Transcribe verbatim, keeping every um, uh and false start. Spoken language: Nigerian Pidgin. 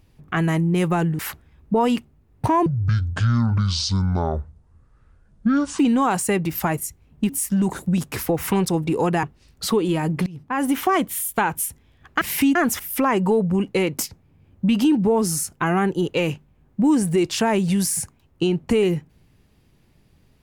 and I never lose. But he can't begin reason now. If he no accept the fight, it look weak for front of the other, so he agree. As the fight starts, feet ants fly go bull head, begin buzz around in air. Bulls they try use in tail